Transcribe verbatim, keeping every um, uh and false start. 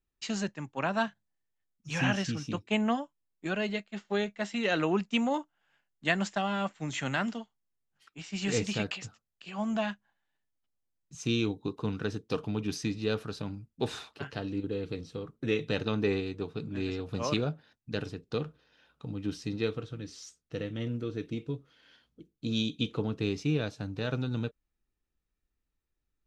inicios de temporada. Y ahora Sí, sí, resultó sí. que no. Y ahora ya que fue casi a lo último, ya no estaba funcionando. Y sí, yo sí dije, ¿qué, Exacto. qué onda? Sí, o co- con un receptor como Justice Jefferson. Uf, qué Ah, calibre de defensor. De, perdón, de, de, ofe- de de receptor. ofensiva, de receptor. Como Justin Jefferson es tremendo ese tipo. Y, y como te decía, Sandy Arnold no me